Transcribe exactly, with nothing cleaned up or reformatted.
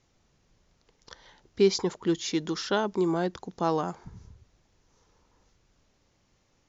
песню включи душа обнимет купола